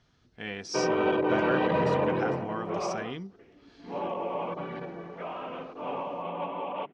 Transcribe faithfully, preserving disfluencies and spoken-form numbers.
It's uh, better because you can have more of the same.